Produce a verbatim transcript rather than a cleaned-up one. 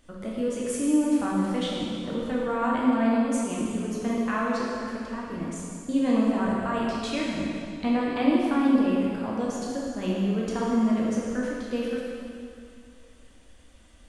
wrote that he was exceedingly fond of fishing, that with a rod and line in his hand he would spend hours of perfect happiness, even without a bite to cheer him, and on any fine day that called us to the plain we would tell him that it was a perfect day for